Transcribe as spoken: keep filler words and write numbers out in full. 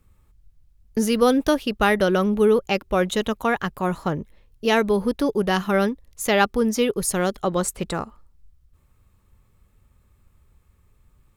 জীৱন্ত শিপাৰ দলংবোৰো এক পৰ্যটকৰ আকৰ্ষণ, ইয়াৰ বহুতো উদাহৰণ চেৰাপুঞ্জীৰ ওচৰত অৱস্থিত।